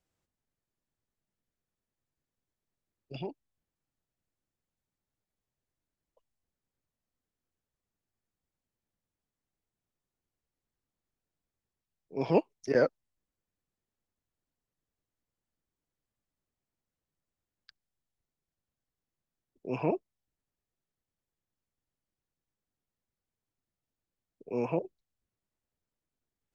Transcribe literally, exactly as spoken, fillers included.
Mhm. Mhm. Yeah. Mhm. Mhm.